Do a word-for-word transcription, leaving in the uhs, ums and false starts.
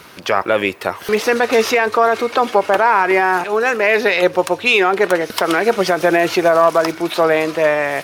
già la vita. Mi sembra che sia ancora tutto un po' per aria, uno al mese è un po' pochino, anche perché non è che possiamo tenerci la roba di puzzolente